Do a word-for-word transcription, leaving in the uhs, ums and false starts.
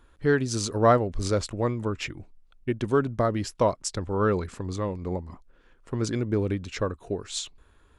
Herodes' arrival possessed one virtue. It diverted Bobby's thoughts temporarily from his own dilemma, from his inability to chart a course.